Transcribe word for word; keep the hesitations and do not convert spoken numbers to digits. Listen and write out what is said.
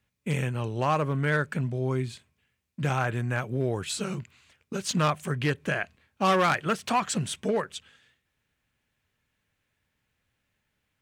and a lot of American boys died in that war. So let's not forget that. All right, let's talk some sports.